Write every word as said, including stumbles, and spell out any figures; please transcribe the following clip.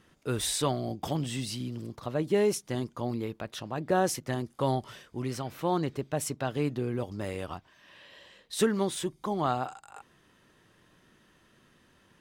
Euh, sans grandes usines où on travaillait. C'était un camp où il n'y avait pas de chambre à gaz. C'était un camp où les enfants n'étaient pas séparés de leur mère. Seulement ce camp a,